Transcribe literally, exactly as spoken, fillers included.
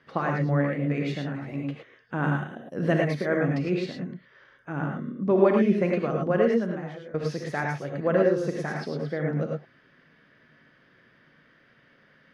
applies more innovation, I think, uh, than experimentation. Um, but what do you think about what is the measure of success? Like, what does a successful experiment look like?